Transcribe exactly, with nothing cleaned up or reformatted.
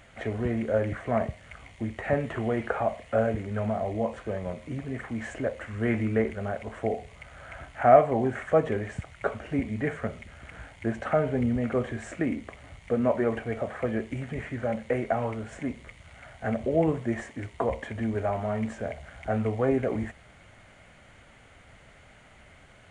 It's a really early flight. We tend to wake up early no matter what's going on, even if we slept really late the night before. However, with Fajr, it's completely different. There's times when you may go to sleep, but not be able to wake up for Fajr, even if you've had eight hours of sleep. And all of this is got to do with our mindset and the way that we